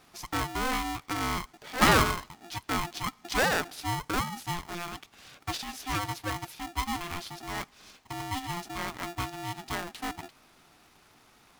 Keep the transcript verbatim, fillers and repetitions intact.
She's